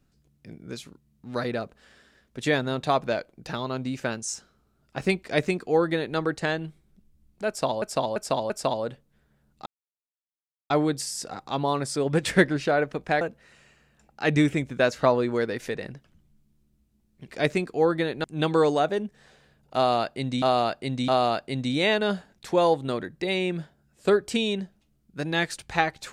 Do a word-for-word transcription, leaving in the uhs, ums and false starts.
this write-up. But yeah, and then on top of that, talent on defense. I think I think Oregon at number ten, that's solid. That's solid. That's solid. That's solid. I would. I'm honestly a little bit trigger shy to put Pac, but I do think that that's probably where they fit in. I think Oregon at n- number eleven, uh, Indi- uh, Indi- uh, Indiana, twelve, Notre Dame, thirteen, the next Pac